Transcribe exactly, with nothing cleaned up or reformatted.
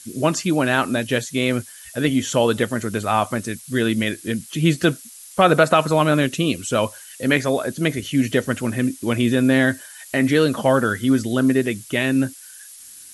once he went out in that Jets game, I think you saw the difference with this offense. It really made it. He's the probably the best offensive lineman on their team, so it makes a it makes a huge difference when him when he's in there. And Jalen Carter, he was limited again.